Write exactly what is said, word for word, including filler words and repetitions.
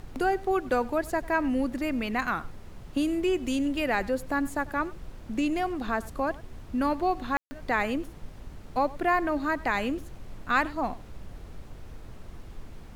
ᱩᱫᱚᱭᱯᱩᱨ ᱰᱚᱜᱚᱨ ᱥᱟᱠᱟᱢ ᱢᱩᱫᱽᱨᱮ ᱢᱮᱱᱟᱜᱼᱟ ᱦᱤᱱᱫᱤ ᱫᱤᱱᱜᱮ ᱨᱟᱡᱚᱥᱛᱷᱟᱱ ᱥᱟᱠᱟᱢ, ᱫᱤᱱᱟᱹᱢ ᱵᱷᱟᱥᱠᱚᱨ, ᱱᱚᱵᱚ ᱵᱷᱟᱨᱚᱛ ᱴᱟᱭᱤᱢᱥ, ᱚᱯᱨᱟᱱᱚᱦᱟ ᱴᱟᱭᱤᱢᱥ ᱟᱨᱦᱚᱸ